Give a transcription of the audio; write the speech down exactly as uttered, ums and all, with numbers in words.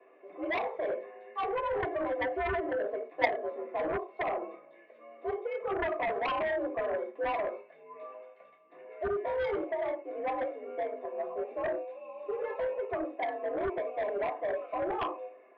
Cuídense. Algunas recomendaciones de los expertos en salud son: vestir con ropa holgada y colores claros, evitar realizar actividades intensas bajo el sol, hidratarte constantemente, tenga sed o no.